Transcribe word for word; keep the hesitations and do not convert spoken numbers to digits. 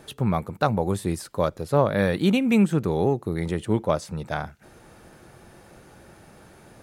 싶은 만큼 딱 먹을 수 있을 것 같아서 예, 일 인 빙수도 그 굉장히 좋을 것 같습니다.